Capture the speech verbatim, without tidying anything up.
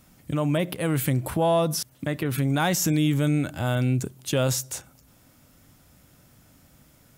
You know, make everything quads, make everything nice and even, and just